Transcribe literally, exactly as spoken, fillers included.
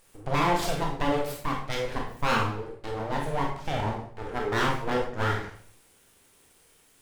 Blood should have been expecting had fallen, and Olivia paled, and her mouth went dry.